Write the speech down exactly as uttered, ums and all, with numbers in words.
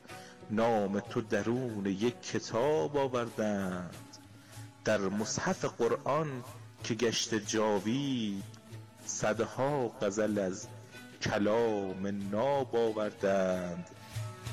نام تو درون یک کتاب آوردند، در مصحف قرآن که گشت جاوید، صدها غزل از کلام ناب آوردند.